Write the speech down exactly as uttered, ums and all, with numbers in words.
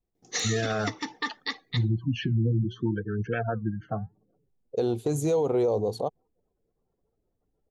هي مش بتخش دماغي بسهولة كده، مش أي حد بيفهم. الفيزياء والرياضة صح؟